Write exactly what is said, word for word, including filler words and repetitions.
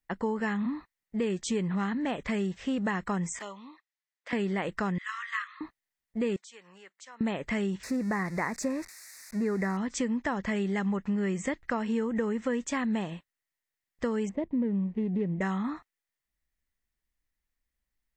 đã cố gắng để chuyển hóa mẹ thầy khi bà còn sống. Thầy lại còn lo lắng để chuyển nghiệp cho mẹ thầy khi bà đã chết. Điều đó chứng tỏ thầy là một người rất có hiếu đối với cha mẹ. Tôi rất mừng vì điểm đó.